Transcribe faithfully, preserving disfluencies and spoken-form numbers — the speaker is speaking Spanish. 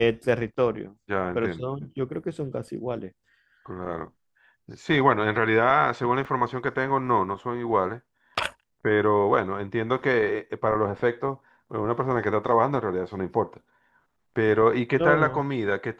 el territorio, Ya pero entiendo. son, yo creo que son casi iguales. Claro. Sí, bueno, en realidad, según la información que tengo, no, no son iguales. Pero bueno, entiendo que eh, para los efectos, bueno, una persona que está trabajando en realidad eso no importa. Pero, ¿y qué tal la No, comida? ¿Qué